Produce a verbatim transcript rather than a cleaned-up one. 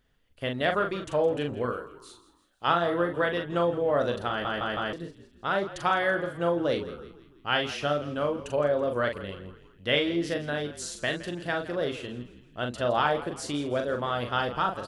can never be told in words. I regretted no more the time I did. I tired of no labor. I shunned no toil of reckoning, days and nights spent in calculation, until I could see whether my hypothesis